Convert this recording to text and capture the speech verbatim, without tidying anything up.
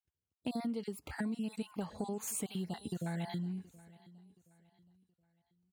and it is permeating the whole city that you are in.